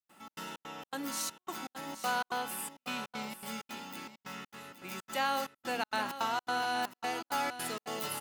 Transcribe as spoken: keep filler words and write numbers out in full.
unsure who I'll see. These doubts that I